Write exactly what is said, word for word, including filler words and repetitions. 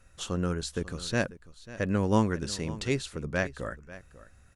Also noticed that Cosette had no longer the same taste for the back guard.